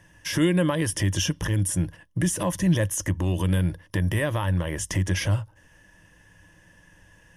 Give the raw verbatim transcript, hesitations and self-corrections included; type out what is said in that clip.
Schöne majestätische Prinzen, bis auf den Letztgeborenen, denn der war ein majestätischer